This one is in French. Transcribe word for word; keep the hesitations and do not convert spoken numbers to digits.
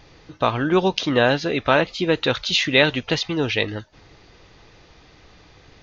par l'urokinase et par l'activateur tissulaire du plasminogène.